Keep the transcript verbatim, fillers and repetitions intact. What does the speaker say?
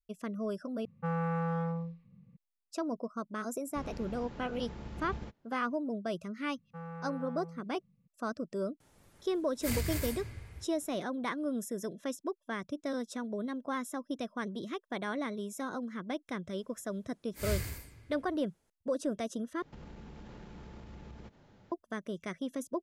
phản hồi không mấy. Trong một cuộc họp báo diễn ra tại thủ đô Paris, Pháp vào hôm bảy tháng hai, ông Robert Habeck, Phó Thủ tướng kiêm Bộ trưởng Bộ Kinh tế Đức, chia sẻ ông đã ngừng sử dụng Facebook và Twitter trong bốn năm qua sau khi tài khoản bị hack và đó là lý do ông Habeck cảm thấy cuộc sống thật tuyệt vời. Đồng quan điểm, Bộ trưởng Tài chính Pháp và kể cả khi Facebook